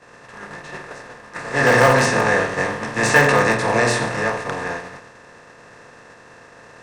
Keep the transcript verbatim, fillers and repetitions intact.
Et d'ailleurs, oui, c'est vrai, okay. Des scènes qui ont été tournées sous Pierre, enfin,